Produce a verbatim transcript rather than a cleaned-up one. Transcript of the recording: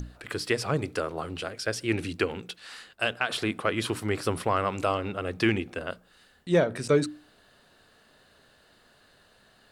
because, yes, I need that lounge access, even if you don't. And actually quite useful for me because I'm flying up and down and I do need that. Yeah, because those